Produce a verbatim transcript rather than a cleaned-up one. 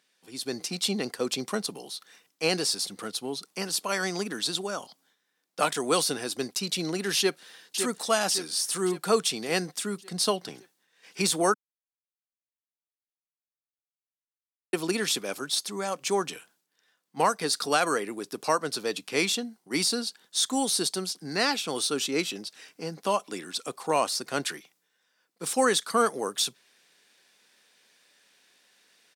He's been teaching and coaching principals and assistant principals and aspiring leaders as well. Doctor Wilson has been teaching leadership through classes, through coaching, and through consulting. He's worked with leadership efforts throughout Georgia. Mark has collaborated with departments of education, R I S As, school systems, national associations, and thought leaders across the country. Before his current work,